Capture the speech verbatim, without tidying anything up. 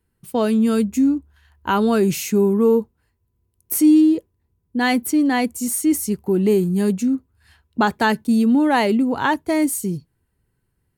fọ yanjú àwọn ìṣòro tí nineteen ninety six kò lè yanjú, pàtàkì ìmúra ìlú Athens